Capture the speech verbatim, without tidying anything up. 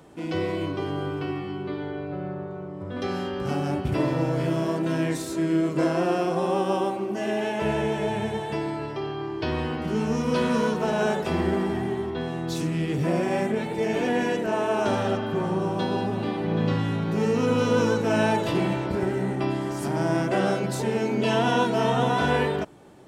다 표현할 수가 없네. 누가 그 지혜를 깨닫고 누가 깊은 사랑 증명할까.